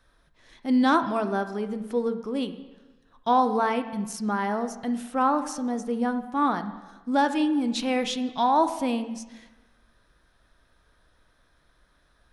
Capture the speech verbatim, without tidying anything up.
and not more lovely than full of glee, all light and smiles, and frolicsome as the young fawn, loving and cherishing all things